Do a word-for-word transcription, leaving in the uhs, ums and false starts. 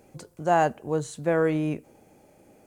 that was very